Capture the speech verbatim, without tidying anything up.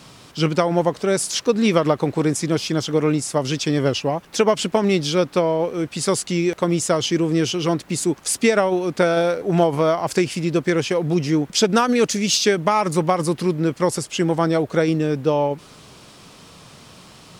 żeby ta umowa, która jest szkodliwa dla konkurencyjności naszego rolnictwa, w życie nie weszła. Trzeba przypomnieć, że to pisowski komisarz i również rząd PiSu wspierał tę umowę, a w tej chwili dopiero się obudził. Przed nami oczywiście bardzo, bardzo trudny proces przyjmowania Ukrainy do